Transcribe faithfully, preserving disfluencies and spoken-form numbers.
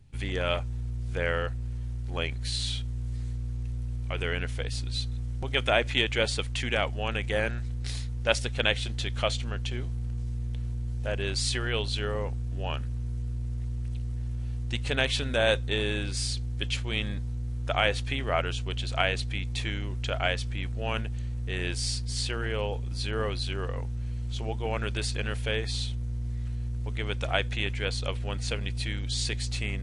via their links or their interfaces. We'll give the I P address of two dot one again. That's the connection to customer two. That is serial zero one. The connection that is between the I S P routers, which is I S P two to I S P one, is serial zero zero. So we'll go under this interface. We'll give it the I P address of one seventy-two dot sixteen